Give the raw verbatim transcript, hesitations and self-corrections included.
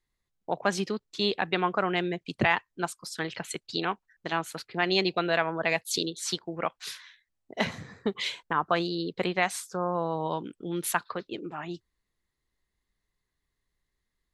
o quasi tutti abbiamo ancora un M P tre nascosto nel cassettino della nostra scrivania di quando eravamo ragazzini, sicuro. No, poi per il resto un sacco di... vai.